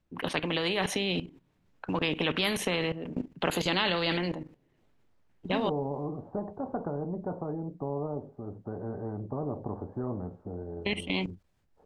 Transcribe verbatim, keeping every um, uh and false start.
o sea, que me lo diga así, como que, que lo piense profesional, obviamente. ¿Ya vos? Digo, sectas académicas hay en todas, este, en todas las profesiones. Sí, eh, sí.